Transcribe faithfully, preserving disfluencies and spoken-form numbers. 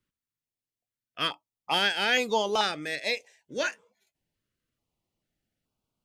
I I, I ain't gonna lie, man. Hey, what?